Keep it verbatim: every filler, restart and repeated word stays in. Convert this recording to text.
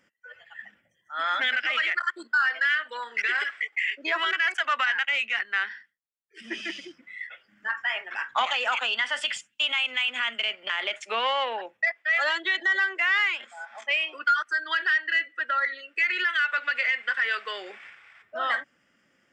Ah, na nakahiga. Nakahiga na, bongga. Hindi ako nasa baba, nakahiga na. Okay, okay. Nasa sixty-nine thousand nine hundred na. Let's go. one hundred na lang, guys. Okay. two thousand one hundred pa, darling. Carry lang ha, pag mag-e-end na kayo, go. No.